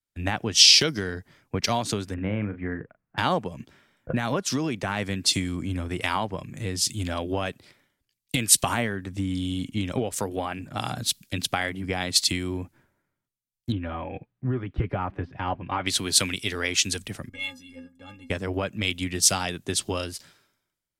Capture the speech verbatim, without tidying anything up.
and that was Sugar, which also is the name of your album. Now let's really dive into, you know, the album is, you know, what inspired the, you know, well, for one, uh, inspired you guys to, you know, really kick off this album, obviously with so many iterations of different bands that you guys have done together. What made you decide that this was